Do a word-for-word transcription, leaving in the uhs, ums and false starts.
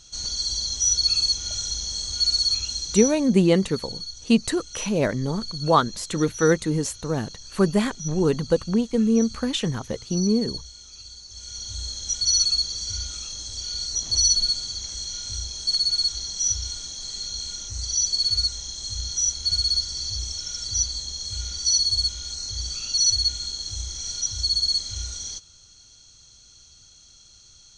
During the interval, he took care not once to refer to his threat, for that would but weaken the impression of it, he knew.